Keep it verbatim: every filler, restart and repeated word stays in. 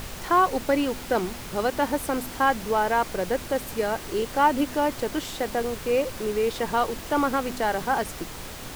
यथा उपरि उक्तं, भवतः संस्थाद्वारा प्रदत्तस्य एकाधिक चतुःशतंके निवेशः उत्तमः विचारः अस्ति।